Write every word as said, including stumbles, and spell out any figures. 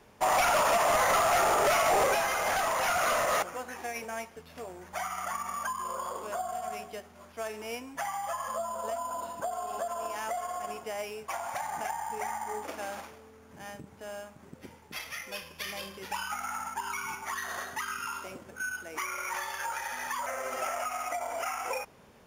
It wasn't very nice at all. We were very just thrown in, left for many hours, many days, no food, water, and uh, most of the men didn't stay put to sleep.